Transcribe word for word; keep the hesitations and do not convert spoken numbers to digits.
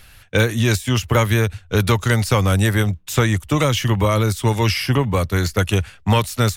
jest już prawie dokręcona. Nie wiem, co i która śruba, ale słowo śruba to jest takie mocne